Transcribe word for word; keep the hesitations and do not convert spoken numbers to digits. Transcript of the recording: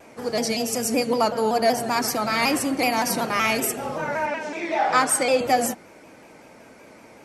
por agências reguladoras nacionais e internacionais aceitas